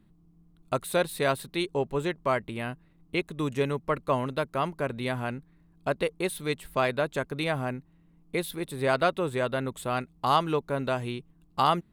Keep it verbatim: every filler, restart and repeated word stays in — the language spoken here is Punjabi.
ਅਕਸਰ ਸਿਆਸਤੀ ਓਪੋਜ਼ਿਟ ਪਾਰਟੀਆਂ ਇੱਕ ਦੂਜੇ ਨੂੰ ਭੜਕਾਉਣ ਦਾ ਕੰਮ ਕਰਦੀਆਂ ਹਨ ਅਤੇ ਇਸ ਵਿੱਚ ਫਾਇਦਾ ਚੱਕਦੀਆਂ ਹਨ, ਇਸ ਵਿੱਚ ਜ਼ਿਆਦਾ ਤੋਂ ਜ਼ਿਆਦਾ ਨੁਕਸਾਨ ਆਮ ਲੋਕਾਂ ਦਾ ਹੀ ਆਮ